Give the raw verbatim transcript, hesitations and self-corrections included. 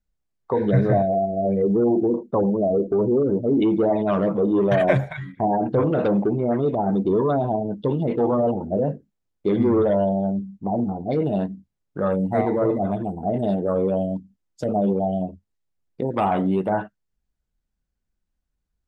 Công nhận là gu của Tùng với lại của Hiếu thì thấy y chang nhau đó, bởi vì là à, anh Tuấn là Tùng cũng nghe mấy bài mà kiểu à, Tuấn hay cover lại đó, kiểu Ừ. như là mãi mãi nè, rồi hay cover cái bài mãi mãi nè, rồi à, sau này là cái bài gì ta,